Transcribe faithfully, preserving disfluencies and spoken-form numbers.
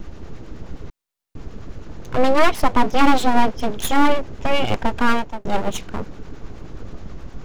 У меня все поддерживает джойты и какая-то девочка.